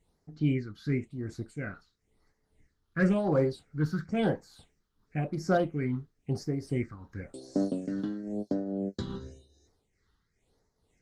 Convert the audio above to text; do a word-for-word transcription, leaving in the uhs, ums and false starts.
keys of safety or success. As always, this is Clarence. Happy cycling and stay safe out there.